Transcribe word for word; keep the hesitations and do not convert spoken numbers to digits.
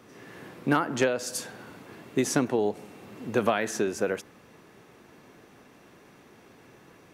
Not just these simple devices that are